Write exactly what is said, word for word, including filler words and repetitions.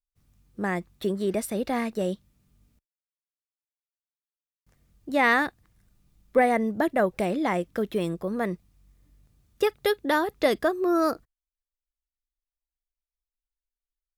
Mà chuyện gì đã xảy ra vậy? Dạ, Brian bắt đầu kể lại câu chuyện của mình. Chắc trước đó trời có mưa.